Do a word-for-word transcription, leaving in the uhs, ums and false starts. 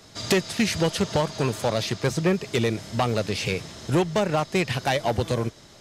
তেত্রিশ বছর পর কোন ফরাসি প্রেসিডেন্ট এলেন বাংলাদেশে। রোববার রাতে ঢাকায় অবতরণ